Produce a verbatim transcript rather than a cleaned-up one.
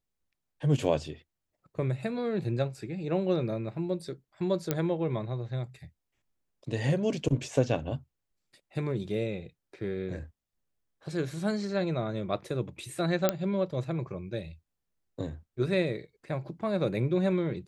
해물 좋아하지. 그럼 해물 된장찌개 이런 거는 나는 한 번쯤 한 번쯤 해 먹을 만하다 생각해. 근데 해물이 좀 비싸지 않아? 해물 이게 그 응, 사실 수산시장이나 아니면 마트에서 뭐 비싼 해사, 해물 같은 거 사면 그런데 응. 요새 그냥 쿠팡에서 냉동 해물